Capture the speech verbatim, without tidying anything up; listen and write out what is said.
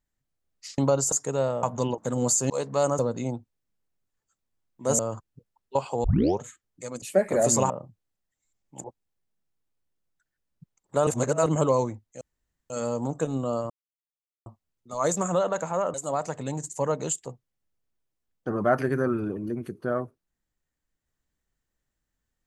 عشان بقى لسه كده عبد الله كانوا ممثلين بقيت بقى ناس بادئين بس آه، موضوع حوار جامد. مش فاكر كان يا في صلاح. عم. لا لا بجد فيلم حلو قوي. آه، ممكن آه، لو عايزني احرق لك احرق لازم ابعت لك اللينك تتفرج قشطه. طب ابعت لي كده ال- اللينك بتاعه.